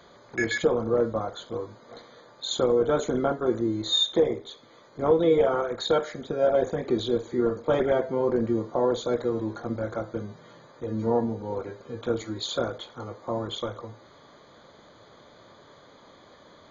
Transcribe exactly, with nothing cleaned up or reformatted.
We're still in red box mode. So it does remember the state. The only uh, exception to that, I think, is if you're in playback mode and do a power cycle, it'll come back up in, in normal mode. It, it does reset on a power cycle.